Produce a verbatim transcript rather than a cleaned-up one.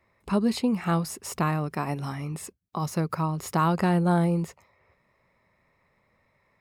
Publishing House Style Guidelines, also called Style Guidelines,